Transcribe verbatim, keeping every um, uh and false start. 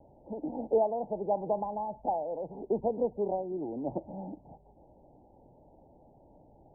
E allora se vediamo domani a sera, e sempre su Rai uno.